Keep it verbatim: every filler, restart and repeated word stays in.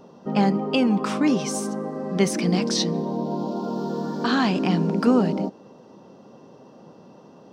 and increase this connection. I am good.